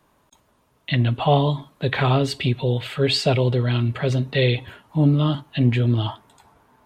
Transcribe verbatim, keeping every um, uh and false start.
In Nepal, the Khas people first settled around present-day Humla and Jumla.